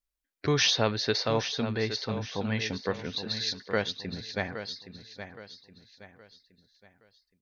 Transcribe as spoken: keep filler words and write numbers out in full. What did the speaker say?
Push services are often based on information preferences expressed in advance.